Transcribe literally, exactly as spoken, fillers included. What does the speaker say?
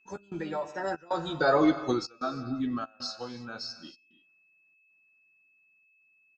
کنیم به یافتن راهی برای پل زدن روی مرزهای نسلی.